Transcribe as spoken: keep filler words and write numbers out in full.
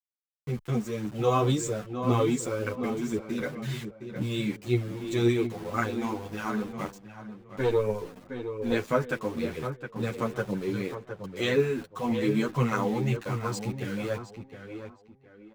Entonces no avisa, no avisa, de repente se tira. Y, y yo digo como, ay no, déjalo en paz. Pero, pero le falta convivir, le falta convivir. Él convivió con la única husky que había.